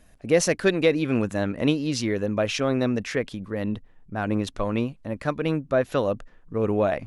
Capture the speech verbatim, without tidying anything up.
I guess I couldn't get even with them any easier than by showing them the trick, he grinned, mounting his pony, and accompanied by Philip, rode away.